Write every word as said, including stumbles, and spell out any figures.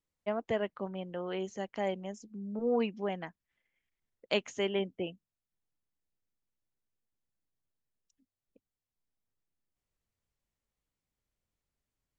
llama, te recomiendo, esa academia es muy buena, excelente.